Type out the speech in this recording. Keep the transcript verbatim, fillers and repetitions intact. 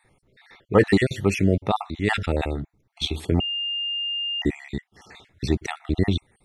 Ouais, d'ailleurs, je vois chez mon parc hier, euh, j'ai fait mon... J'ai terminé,